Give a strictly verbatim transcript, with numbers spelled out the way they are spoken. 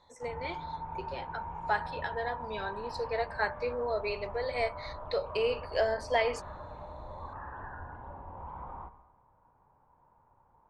लेना है, ठीक है। अब बाकी अगर आप मेयोनीज वगैरह खाते हो, अवेलेबल है, तो एक स्लाइस